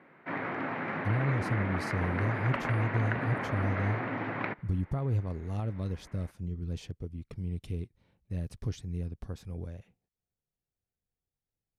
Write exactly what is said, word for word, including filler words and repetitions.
And I know some of you say, yeah, I've tried that, I've tried that. But you probably have a lot of other stuff in your relationship if you communicate that's pushing the other person away.